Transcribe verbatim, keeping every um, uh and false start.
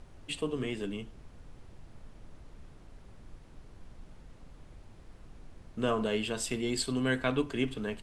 todo mês ali. Não, daí já seria isso no mercado cripto, né?